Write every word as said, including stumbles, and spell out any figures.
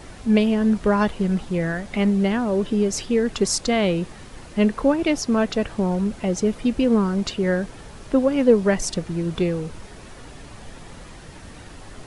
Man brought him here, and now he is here to stay, and quite as much at home as if he belonged here, the way the rest of you do."